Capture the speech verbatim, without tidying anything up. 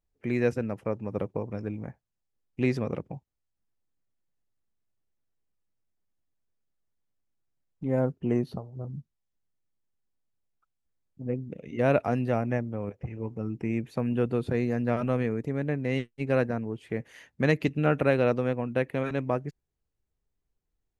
Please ऐसे नफरत मत रखो अपने दिल में, प्लीज मत रखो। यार प्लीज समझो। नहीं यार, अनजाने में हुई थी वो गलती, समझो तो सही, अनजानों में हुई थी, मैंने नहीं करा जानबूझ के। मैंने कितना ट्राई करा तुम्हें कांटेक्ट किया मैंने, बाकी